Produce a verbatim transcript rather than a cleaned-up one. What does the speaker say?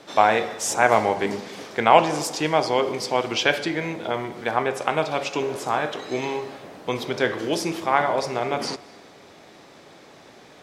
bei Cybermobbing. Genau dieses Thema soll uns heute beschäftigen. Wir haben jetzt anderthalb Stunden Zeit, um uns mit der großen Frage auseinanderzusetzen.